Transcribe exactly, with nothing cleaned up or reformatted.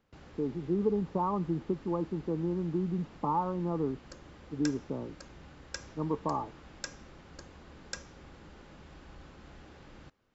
even in challenging situations, and then indeed inspiring others to do the same. Number five.